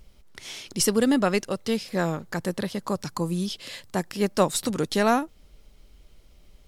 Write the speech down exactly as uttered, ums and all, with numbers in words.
Když se budeme bavit o těch katetrech jako takových, tak je to vstup do těla,